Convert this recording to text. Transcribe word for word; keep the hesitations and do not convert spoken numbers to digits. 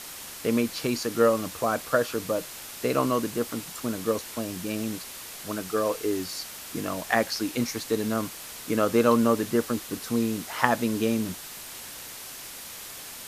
They may chase a girl and apply pressure, but they don't know the difference between a girl's playing games when a girl is, you know, actually interested in them. You know, they don't know the difference between having game and